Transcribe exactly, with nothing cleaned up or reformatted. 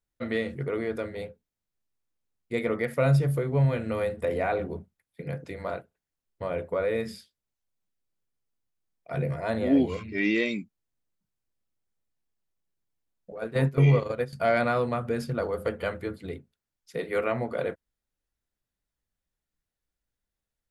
También, yo creo que yo también. Que creo que Francia fue como el noventa y algo, si no estoy mal. Vamos a ver cuál es. Alemania, Uf, qué bien. bien. ¿Cuál de estos Ok. jugadores ha ganado más veces la UEFA Champions League? Sergio Ramos, Gareth